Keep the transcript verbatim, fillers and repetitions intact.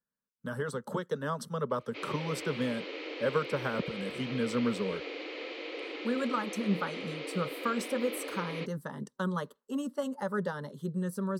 Now here's a quick announcement about the coolest event ever to happen at Hedonism Resort. We would like to invite you to a first-of-its-kind event unlike anything ever done at Hedonism Resort.